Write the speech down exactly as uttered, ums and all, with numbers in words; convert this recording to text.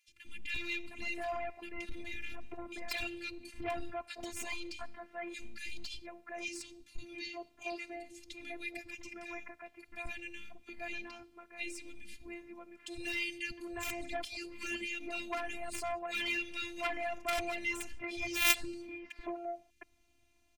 dawa ya kulevya na pombe michanga hata zaidi ya ugaidi. Hizo pombe tumeweka katika kupigana na magaidi wezi wa mifugo. Tunaenda kufikia wale ambao wale ambao wale ambao wanatengeneza